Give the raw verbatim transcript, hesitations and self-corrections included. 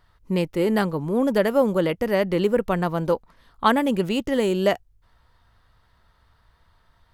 நேத்து நாங்க மூணு தடவ உங்க லெட்டர டெலிவர் பண்ண வந்தோம், ஆனா நீங்க வீட்டுல இல்ல.